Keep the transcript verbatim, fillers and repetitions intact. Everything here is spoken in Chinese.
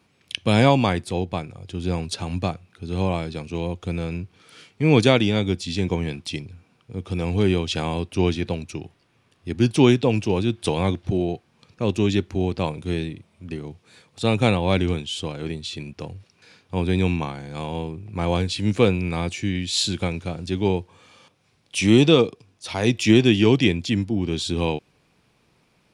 本来要买走板啊，就是这种长板，可是后来讲说可能因为我家离那个极限公园很近，可能会有想要做一些动作，也不是做一些动作，就走那个坡，要做一些坡道，你可以留。我上次看老外留很帅，有点心动。然后我最近就买，然后买完兴奋拿去试看看，结果觉得才觉得有点进步的时候，